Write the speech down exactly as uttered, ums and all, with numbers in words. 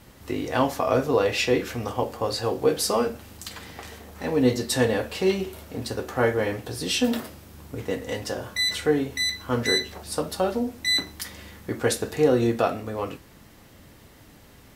the alpha overlay sheet from the HotPOS help website, and we need to turn our key into the program position. We then enter three hundred subtotal. We press the P L U button we want to